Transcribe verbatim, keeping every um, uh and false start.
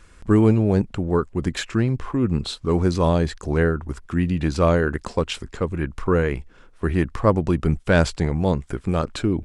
Bruin went to work with extreme prudence, though his eyes glared with greedy desire to clutch the coveted prey, for he had probably been fasting a month, if not two.